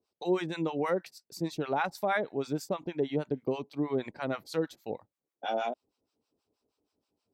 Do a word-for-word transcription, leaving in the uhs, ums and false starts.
always in the works since your last fight? Was this something that you had to go through and kind of search for? Uh,